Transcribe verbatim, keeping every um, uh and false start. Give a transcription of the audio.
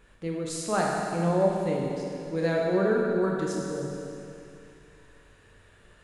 They were slack in all things, without order or discipline.